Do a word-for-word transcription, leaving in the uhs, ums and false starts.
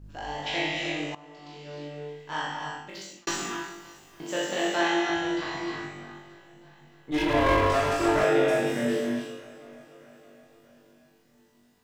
uh, transition we wanted to do, uh, which is and so it's been a fun month of time. You know,